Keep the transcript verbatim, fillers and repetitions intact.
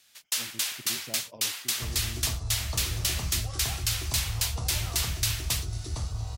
Und ich begrüße auch alle Zuhörer.